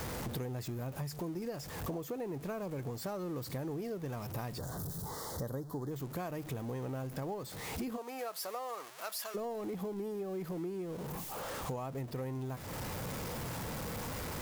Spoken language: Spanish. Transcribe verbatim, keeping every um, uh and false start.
Entró en la ciudad a escondidas, como suelen entrar avergonzados los que han huido de la batalla. El rey cubrió su cara y clamó en una alta voz: ¡Hijo mío, Absalón! ¡Absalón, hijo mío, hijo mío! Joab entró en la